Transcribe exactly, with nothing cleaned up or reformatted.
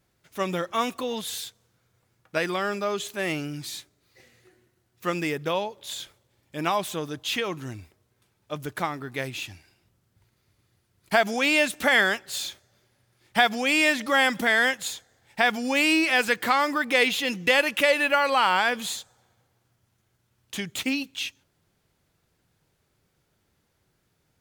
From their uncles, they learned those things. From the adults and also the children of the congregation. Have we as parents, have we as grandparents, have we as a congregation dedicated our lives to teach